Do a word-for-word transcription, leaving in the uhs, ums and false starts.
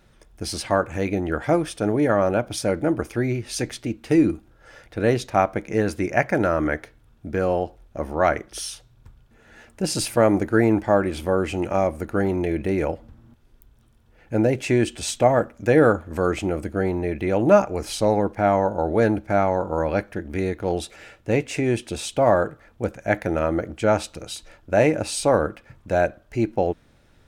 This is Hart Hagen, your host, and we are on episode number three sixty-two. Today's topic is the Economic Bill of Rights. This is from the Green Party's version of the Green New Deal. And they choose to start their version of the Green New Deal not with solar power or wind power or electric vehicles. They choose to start with economic justice. They assert that people